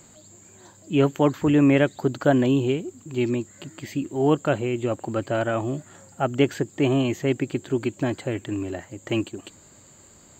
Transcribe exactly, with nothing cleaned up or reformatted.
यह पोर्टफोलियो मेरा खुद का नहीं है, ये मैं किसी और का है जो आपको बता रहा हूँ। आप देख सकते हैं एस आई पी के थ्रू कितना अच्छा रिटर्न मिला है। Thank you.